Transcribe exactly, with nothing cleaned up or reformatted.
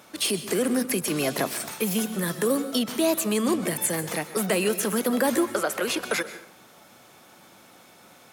четырнадцать метров. Вид на Дон и пять минут до центра. Сдается в этом году. Застройщик Ж.